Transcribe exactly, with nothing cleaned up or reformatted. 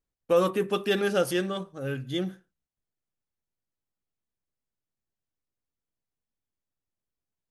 ¿Cuánto tiempo tienes haciendo el gym?